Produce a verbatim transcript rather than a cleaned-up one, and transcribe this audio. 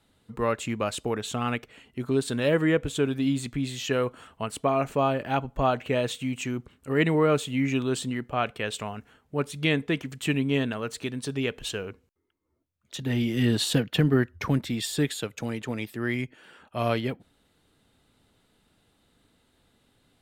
Brought to you by Sportasonic. You can listen to every episode of the Easy Peasy Show on Spotify, Apple Podcasts, YouTube, or anywhere else you usually listen to your podcast on. Once again, thank you for tuning in. Now let's get into the episode. Today is September twenty-sixth of twenty twenty-three. Uh, yep.